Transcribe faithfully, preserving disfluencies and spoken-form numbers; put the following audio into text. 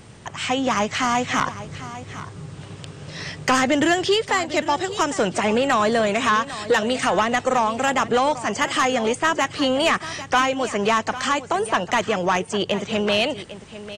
ให้ย้ายค่ายค่ะกลายเป็นเรื่องที่แฟนเคป๊อปให้ความสนใจไม่น้อยเลยนะคะหลังมีข่าวว่านักร้องระดับโลกสัญชาติไทยอย่างลิซ่าแบล็คพิงค์เนี่ยใกล้หมดสัญญากับค่ายต้นสังกัดอย่าง วาย จี Entertainment